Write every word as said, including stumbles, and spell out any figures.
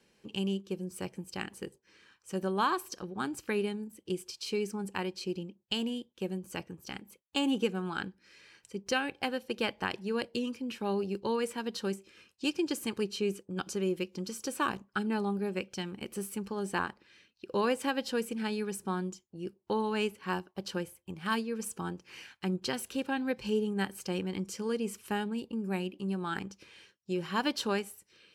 in any given circumstances. So the last of one's freedoms is to choose one's attitude in any given circumstance, any given one. So don't ever forget that. You are in control. You always have a choice. You can just simply choose not to be a victim. Just decide, I'm no longer a victim. It's as simple as that. You always have a choice in how you respond. You always have a choice in how you respond. And just keep on repeating that statement until it is firmly ingrained in your mind. You have a choice.